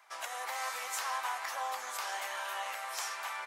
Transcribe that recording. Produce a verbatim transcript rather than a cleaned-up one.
And every time I close my eyes,